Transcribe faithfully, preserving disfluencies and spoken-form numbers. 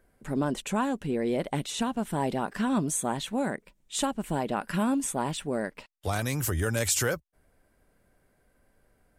per month trial period at shopify.com slash work. Shopify.com slash work. Planning for your next trip?